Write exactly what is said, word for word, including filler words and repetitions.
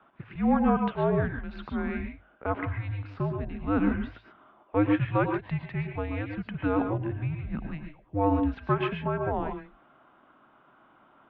If you are not tired, Miss Gray, after reading so many letters, I should like to dictate my answer to that one immediately, while it is fresh in my mind.